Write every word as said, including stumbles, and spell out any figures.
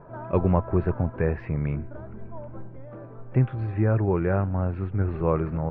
Alguma coisa acontece em mim. Tento desviar o olhar, mas os meus olhos não